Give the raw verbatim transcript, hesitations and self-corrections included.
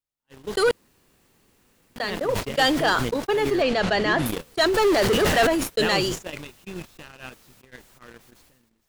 గంగా ఉపనదులైన బనాస్, చంబల్ నదులు ప్రవహిస్తున్నాయి.